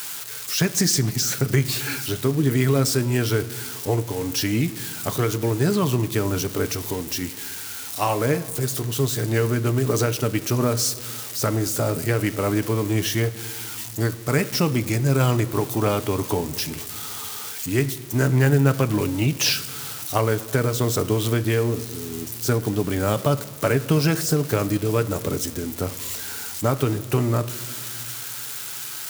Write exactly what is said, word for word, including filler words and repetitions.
Všetci si mysleli, že to bude vyhlásenie, že on končí, akorát, že bolo nezrozumiteľné, že prečo končí. Ale bez toho som si ja neuvedomil a začína byť čoraz, sa mi javí pravdepodobnejšie, prečo by generálny prokurátor končil. Je, na, mňa nenapadlo nič, ale teraz som sa dozvedel celkom dobrý nápad, pretože chcel kandidovať na prezidenta. Na to, to, na,